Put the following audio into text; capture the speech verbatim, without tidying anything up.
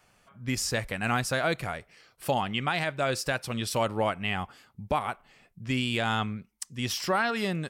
this second. And I say, okay, fine. You may have those stats on your side right now, but the um, the Australian